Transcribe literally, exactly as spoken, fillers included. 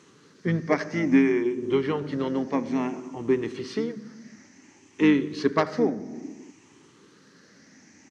Une partie de, de gens qui n'en ont pas besoin en bénéficient, et c'est pas faux.